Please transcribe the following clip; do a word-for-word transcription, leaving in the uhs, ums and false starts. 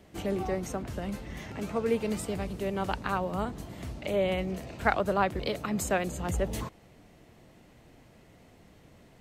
Clearly doing something. I'm probably going to see if I can do another hour in Pret or the library. It, I'm so indecisive.